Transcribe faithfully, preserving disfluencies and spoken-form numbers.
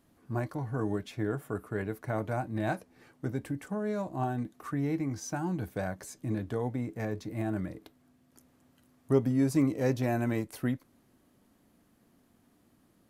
Michael Hurwicz here for Creative Cow dot net with a tutorial on creating sound effects in Adobe Edge Animate. We'll be using Edge Animate three